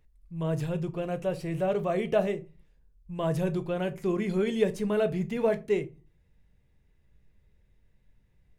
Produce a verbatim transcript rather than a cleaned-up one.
माझ्या दुकानाचा शेजार वाईट आहे. माझ्या दुकानात चोरी होईल याची मला भीती वाटते.